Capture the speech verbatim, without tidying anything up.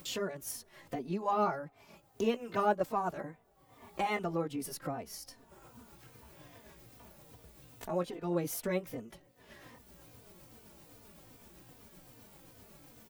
assurance that you are in God the Father and the Lord Jesus Christ. I want you to go away strengthened.